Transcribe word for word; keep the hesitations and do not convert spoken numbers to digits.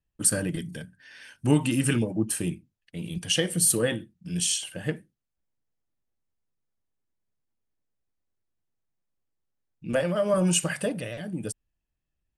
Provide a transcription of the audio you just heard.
سهل جدا. برج ايفل موجود فين؟ يعني انت شايف السؤال مش فاهم؟ ما ما- ما- مش محتاجة يعني ده.